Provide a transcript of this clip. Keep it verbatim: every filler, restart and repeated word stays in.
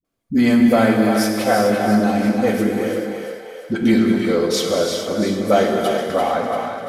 The invaders carried the name everywhere. The beautiful girls spoke of the invaders with pride.